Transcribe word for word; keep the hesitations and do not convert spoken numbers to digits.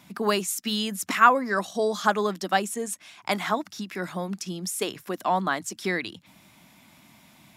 Takeaway speeds power your whole huddle of devices and help keep your home team safe with online security.